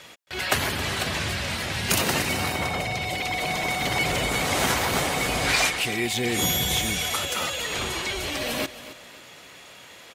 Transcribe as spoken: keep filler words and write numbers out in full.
ケージェー の十の型。